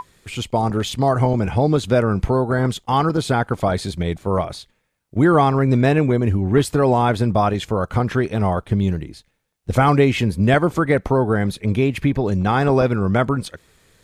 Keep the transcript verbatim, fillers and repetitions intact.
First responders, smart home, and homeless veteran programs honor the sacrifices made for us. We're honoring the men and women who risk their lives and bodies for our country and our communities. The Foundation's Never Forget programs engage people in nine eleven remembrance